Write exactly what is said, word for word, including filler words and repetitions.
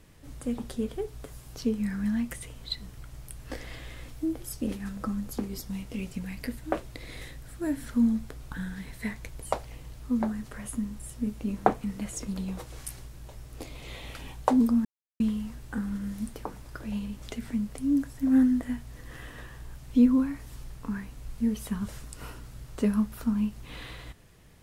dedicated to your relaxation. In this video I'm going to use my three D microphone for full uh, effects of my presence with you in this video. I'm going to be um, doing, creating different things around the viewer or yourself to hopefully